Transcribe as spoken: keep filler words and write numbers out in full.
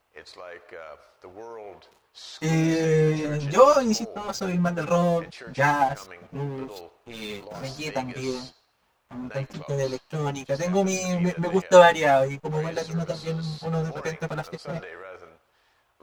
Eh, yo insisto, soy más del rock, jazz, blues, eh, reggae también, un tantito de electrónica. Tengo mi, mi, mi gusto variado y como buen latino también uno de repente para las fiestas